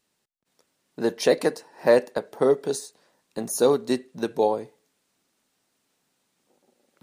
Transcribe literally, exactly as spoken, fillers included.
The jacket had a purpose and so did the boy.